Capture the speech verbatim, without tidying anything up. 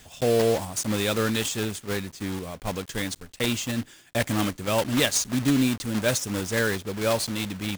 whole, uh, some of the other initiatives related to uh, public transportation, economic development. Yes, we do need to invest in those areas, but we also need to be